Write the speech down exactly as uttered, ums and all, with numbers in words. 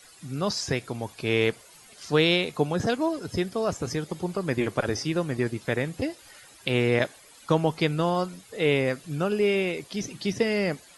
no sé, como que fue, como es algo, siento hasta cierto punto medio parecido, medio diferente, eh, como que no, eh, no le, quise, quise